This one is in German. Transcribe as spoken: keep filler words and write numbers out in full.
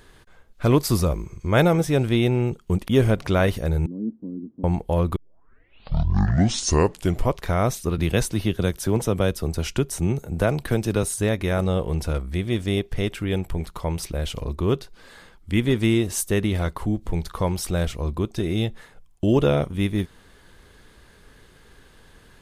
Hallo zusammen, mein Name ist Jan Wehn und ihr hört gleich eine neue Folge vom All Good. Wenn ihr Lust habt, den Podcast oder die restliche Redaktionsarbeit zu unterstützen, dann könnt ihr das sehr gerne unter w w w punkt patreon punkt com slash allgood, w w w punkt steadyhq punkt com slash allgood punkt de oder w w w